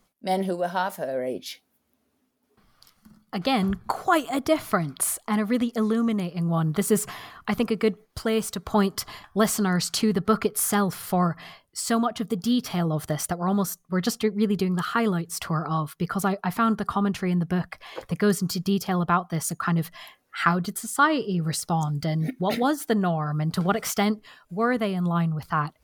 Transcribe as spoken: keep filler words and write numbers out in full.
men who were half her age. Again, quite a difference, and a really illuminating one. This is, I think, a good place to point listeners to the book itself for so much of the detail of this that we're almost, we're just really doing the highlights tour of, because I, I found the commentary in the book that goes into detail about this, of kind of how did society respond and what was the norm and to what extent were they in line with that.